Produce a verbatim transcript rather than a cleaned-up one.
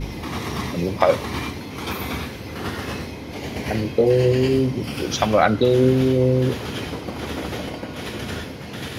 Mình cũng phải anh cứ xong rồi anh cứ